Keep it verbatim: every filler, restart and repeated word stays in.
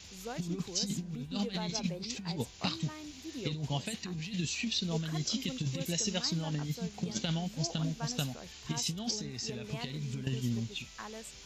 Solchen Kurs bieten wir bei Babelli als Online-Video. Et donc en fait, tu es obligé de suivre ce nord magnétique et de te déplacer vers ce nord magnétique constamment, constamment, constamment. Et sinon, c'est l'apocalypse de la vie. Donc tu...